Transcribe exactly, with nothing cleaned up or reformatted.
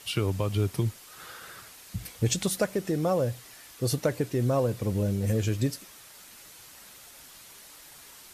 našeho budžetu. Vieš čo, to sú také tie malé, to sú také tie malé problémy, hej, že vždycky